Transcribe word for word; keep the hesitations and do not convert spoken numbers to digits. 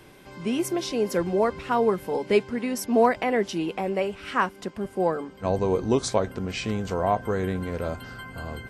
These machines are more powerful, they produce more energy, and they have to perform. Although it looks like the machines are operating at a uh,